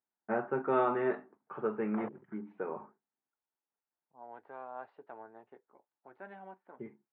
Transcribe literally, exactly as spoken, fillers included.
綾鷹ね、片手によく聞いてたわ。あ、お茶してたもんね、結構。お茶にハマってたもんね。